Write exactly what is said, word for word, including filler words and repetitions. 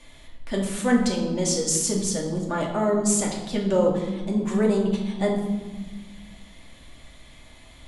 confronting Missus Simpson with my arms set akimbo and grinning and